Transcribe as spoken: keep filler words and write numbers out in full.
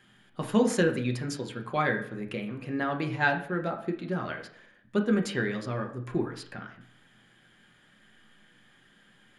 A full set of the utensils required for the game can now be had for about fifty dollars, but the materials are of the poorest kind.